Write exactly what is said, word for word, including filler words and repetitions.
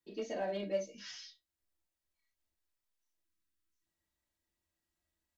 Hay que cerrar mil veces.